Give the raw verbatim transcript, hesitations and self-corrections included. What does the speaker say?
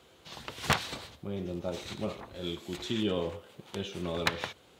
Voy a intentar, bueno, el cuchillo es uno de los